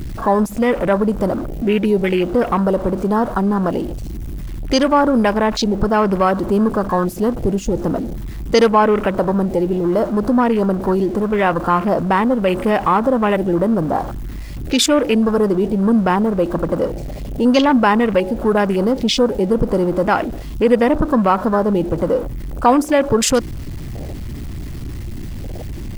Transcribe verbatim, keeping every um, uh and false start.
Councillor ரவுடித்தனம் video வெளியிட்டு அம்பலப்படுத்தினார் அண்ணாமலை. திருவாரூர் நகராட்சி முப்பதாவது வார்டு திமுக கவுன்சிலர் புருஷோத்தமன் திருவாரூர் கட்டபொம்மன் தெருவில் உள்ள முத்துமாரியம்மன் கோயில் திருவிழாவுக்காக பேனர் வைக்க ஆதரவாளர்களுடன் வந்தார். கிஷோர் என்பவரது வீட்டின் முன் பேனர் வைக்கப்பட்டது. இங்கெல்லாம் பேனர் வைக்கக்கூடாது என கிஷோர் எதிர்ப்பு தெரிவித்ததால் இருதரப்புக்கும் வாக்குவாதம் ஏற்பட்டது. கவுன்சிலர் புருஷோத்